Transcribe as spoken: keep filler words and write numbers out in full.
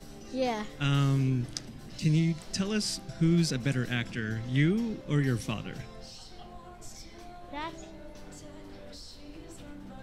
Yeah. Um, can you tell us who's a better actor, you or your father? That's